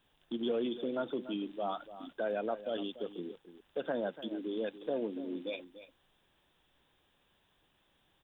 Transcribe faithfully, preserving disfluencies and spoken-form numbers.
ဒီပြောရေးစိတ်နှဆုပ်ပြီးကတာယာလောက်ပါရေးအတွက်ကိုသက်ဆိုင်ရာပြည်သူတွေရဲ့ဆက်ဝင်တွေနဲ့